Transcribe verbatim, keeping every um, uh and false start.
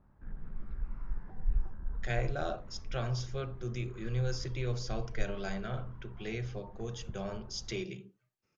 Kayla transferred to the University of South Carolina to play for Coach Dawn Staley.